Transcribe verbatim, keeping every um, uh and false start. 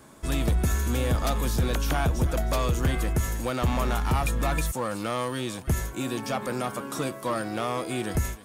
Leaving me and uncles in the trap with the bows reeking. When I'm on the ops block, it's for no reason. Either dropping off a click or a no eater.